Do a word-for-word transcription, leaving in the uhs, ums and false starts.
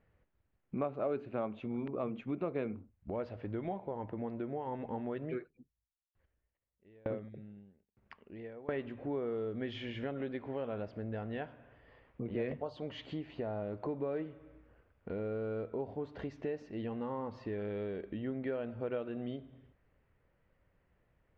Mars, ah ouais, ça fait un petit bout, un petit bout de temps quand même. Ouais, ça fait deux mois, quoi, un peu moins de deux mois, un, un mois et demi. Ok. Et, euh, et, euh, ouais, du coup, euh, mais je, je viens de le découvrir là, la semaine dernière. Il y a Ok. trois sons que je kiffe. Il y a Cowboy, euh, Ojos Tristes, et il y en a un, c'est euh, Younger and Hotter Than Me.